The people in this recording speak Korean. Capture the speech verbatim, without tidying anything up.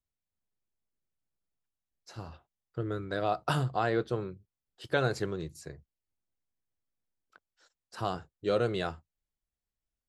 자, 그러면 내가, 아, 이거 좀 기깔난 질문이 있지. 자, 여름이야.